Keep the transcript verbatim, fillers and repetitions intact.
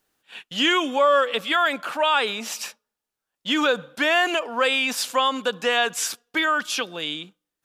You were, if you're in Christ, you have been raised from the dead spiritually